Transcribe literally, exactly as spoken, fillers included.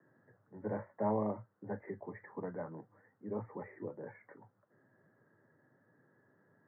Wzrastała zaciekłość huraganu i rosła siła deszczu.